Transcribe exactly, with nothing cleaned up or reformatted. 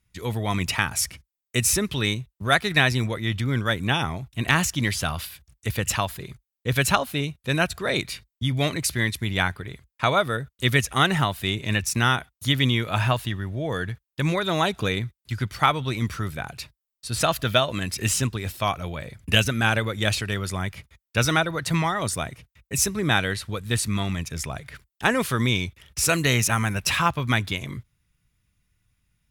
overwhelming task. It's simply recognizing what you're doing right now and asking yourself if it's healthy. If it's healthy, then that's great. You won't experience mediocrity. However, if it's unhealthy and it's not giving you a healthy reward, then more than likely, you could probably improve that. So self-development is simply a thought away. It doesn't matter what yesterday was like. It doesn't matter what tomorrow's like. It simply matters what this moment is like. I know for me, some days I'm on the top of my game.